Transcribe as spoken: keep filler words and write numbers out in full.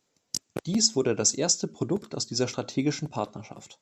Dies wurde das erste Produkt aus dieser strategischen Partnerschaft.